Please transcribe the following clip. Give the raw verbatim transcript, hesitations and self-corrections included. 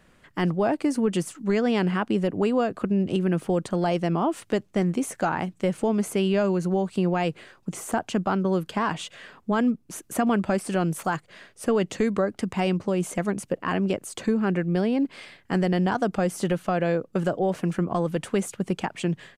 And workers were just really unhappy that WeWork couldn't even afford to lay them off. But then this guy, their former C E O, was walking away with such a bundle of cash. One, someone posted on Slack, "So we're too broke to pay employees severance, but Adam gets two hundred million dollars. And then another posted a photo of the orphan from Oliver Twist with the caption,